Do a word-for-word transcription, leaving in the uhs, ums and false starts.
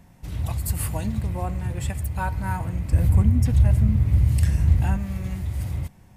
auch zu Freunden gewordene Geschäftspartner und äh, Kunden zu treffen. Ähm,